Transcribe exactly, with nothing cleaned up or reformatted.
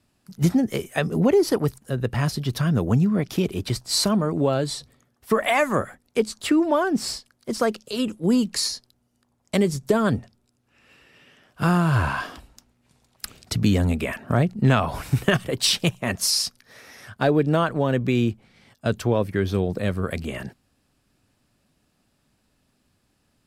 Didn't it, I mean, what is it with uh, the passage of time, though? When you were a kid, it just, summer was forever. It's two months. It's like eight weeks, and it's done. Ah, to be young again, right? No, not a chance. I would not want to be uh, twelve years old ever again.